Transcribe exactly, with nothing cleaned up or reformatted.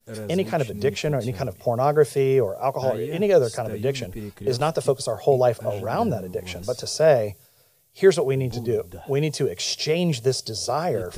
any kind of addiction or any kind of pornography or alcohol or any other kind of addiction is not to focus our whole life around that addiction, but to say, here's what we need to do. We need to exchange this desire